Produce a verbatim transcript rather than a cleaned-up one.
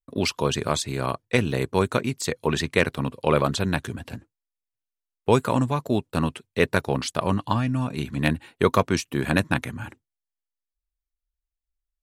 uskoisi asiaa, ellei poika itse olisi kertonut olevansa näkymätön. Poika on vakuuttanut, että Konsta on ainoa ihminen, joka pystyy hänet näkemään.